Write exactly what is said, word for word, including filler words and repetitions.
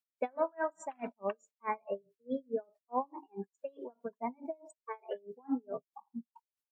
Delaware senators had a three-year term and state representatives had a one-year term.